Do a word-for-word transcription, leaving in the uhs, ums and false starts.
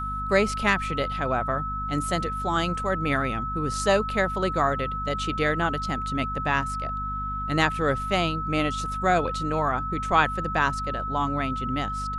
Grace captured it, however, and sent it flying toward Miriam, who was so carefully guarded that she dared not attempt to make the basket, and after a feint managed to throw it to Nora, who tried for the basket at long range and missed.